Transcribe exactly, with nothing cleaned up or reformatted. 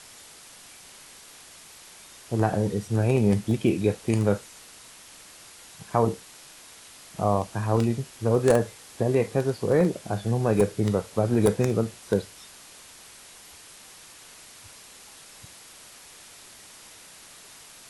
لا اسمعيني، انت ليكي اجابتين بس. حاول. اه فحاولي تزودي تسألي كذا سؤال عشان هما اجابتين بس، بعد الاجابتين يبقى انت خسرت.